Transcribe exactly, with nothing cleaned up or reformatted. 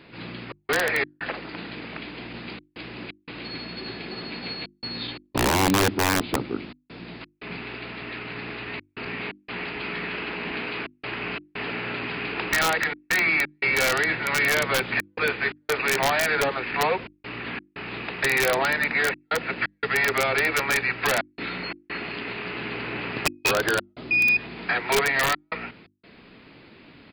We're here. Romeo Bravo Shepherd. I can see the uh, reason we have a tilt is because we landed on the slope. The uh, landing gear struts appear to be about evenly depressed. Roger. And moving around.